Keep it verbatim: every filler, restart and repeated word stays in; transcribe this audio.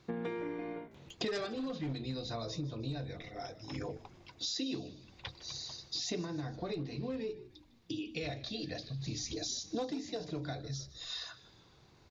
¿Qué tal, amigos? Bienvenidos a la sintonía de Radio Sion, semana cuarenta y nueve, y he aquí las noticias, noticias locales.